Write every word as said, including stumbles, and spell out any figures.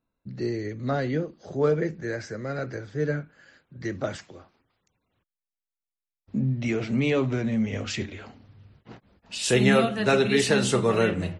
de mayo, jueves de la semana tercera de Pascua. Dios mío, ven en mi auxilio. Señor, date prisa en socorrerme.